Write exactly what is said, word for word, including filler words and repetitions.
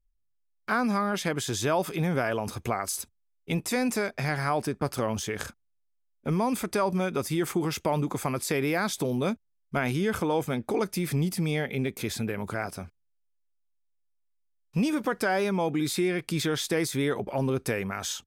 Aanhangers hebben ze zelf in hun weiland geplaatst. In Twente herhaalt dit patroon zich. Een man vertelt me dat hier vroeger spandoeken van het C D A stonden, maar hier gelooft men collectief niet meer in de Christendemocraten. Nieuwe partijen mobiliseren kiezers steeds weer op andere thema's.